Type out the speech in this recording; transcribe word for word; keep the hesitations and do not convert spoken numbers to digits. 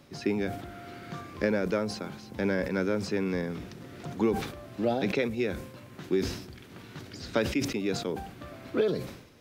singer and a dancer and a, and a dancing um, group. Right. I came here with five, fifteen years old. Really?